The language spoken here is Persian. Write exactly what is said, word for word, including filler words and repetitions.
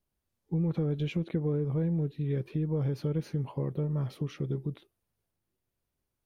او متوجه شد که واحدهای مدیریتی با حصار سیم خاردار محصور شده بود.